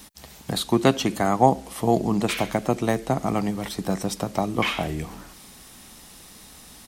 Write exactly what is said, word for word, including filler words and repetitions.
Nascut a Chicago, fou un destacat atleta a la Universitat Estatal d'Ohio.